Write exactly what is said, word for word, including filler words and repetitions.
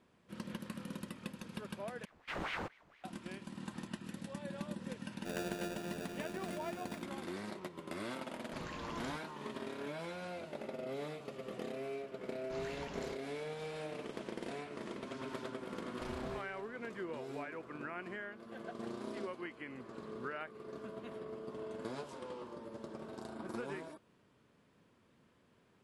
Recording. Wide open. Yeah, do it wide open. Oh yeah, we're gonna do a wide open run here. See what we can wreck. This is a